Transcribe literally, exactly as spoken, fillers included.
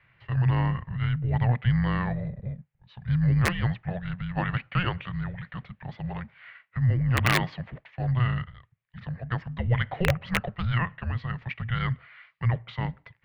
För jag menar, vi har ju båda varit inne och, och som i många genusbolag är vi varje vecka egentligen i olika typer av sammanhang. Hur många det är som fortfarande liksom har ganska dålig koll på sina kopior, kan man ju säga, första grejen. Men också att